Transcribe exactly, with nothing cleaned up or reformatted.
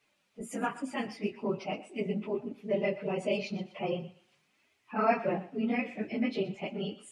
The somatosensory cortex is important for the localization of pain. However, we know from imaging techniques